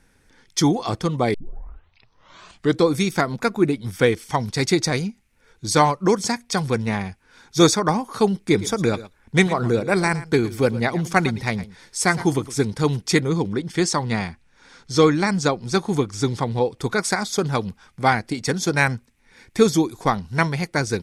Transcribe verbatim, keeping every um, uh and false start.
trú ở thôn bảy, về tội vi phạm các quy định về phòng cháy chữa cháy do đốt rác trong vườn nhà, rồi sau đó không kiểm soát được nên ngọn lửa đã lan từ vườn nhà ông Phan Đình Thành sang khu vực rừng thông trên núi Hùng Lĩnh phía sau nhà, rồi lan rộng ra khu vực rừng phòng hộ thuộc các xã Xuân Hồng và thị trấn Xuân An, thiêu rụi khoảng năm mươi héc ta rừng.